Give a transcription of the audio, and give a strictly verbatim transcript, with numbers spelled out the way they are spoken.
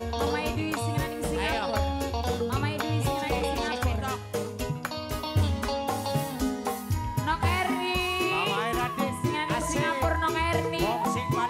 Mama Edwi sing nang Singapura. Mama Edwi sing nang Singapura. Nok Erni. Mama Erni sing nang Singapura Nok Erni.